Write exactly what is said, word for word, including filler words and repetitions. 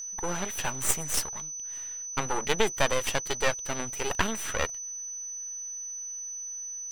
och höll fram sin son. Han borde bita dig för att du döpte honom till Alfred.